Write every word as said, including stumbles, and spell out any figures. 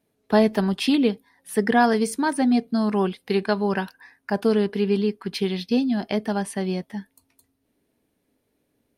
Поэтому Чили сыграло весьма заметную роль в переговорах, которые привели к учреждению этого Совета.